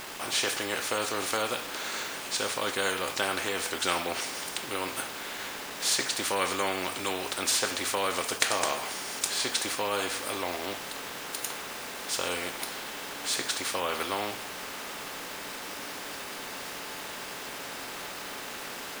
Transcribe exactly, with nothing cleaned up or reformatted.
and shifting it further and further. So if I go like down here, for example, we want sixty-five along naught and seventy-five of the car. sixty-five along, so sixty-five along,